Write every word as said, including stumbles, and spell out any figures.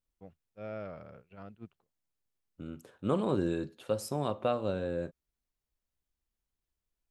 Bon, ça, euh, j'ai un doute, quoi. Hmm. Non, non, de toute façon, à part, euh,